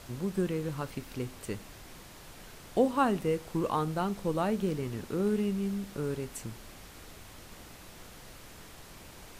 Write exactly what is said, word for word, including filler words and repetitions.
bu görevi hafifletti. O halde Kur'an'dan kolay geleni öğrenin, öğretin.